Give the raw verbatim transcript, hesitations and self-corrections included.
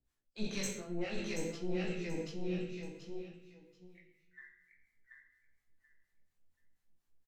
y que estudiar y que estudiar y que estudiar y que estudiar.